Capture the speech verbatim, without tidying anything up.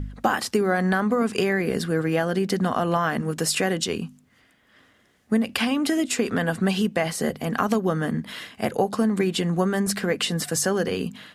But there were a number of areas where reality did not align with the strategy. When it came to the treatment of Mihi Bassett and other women at Auckland Region Women's Corrections Facility,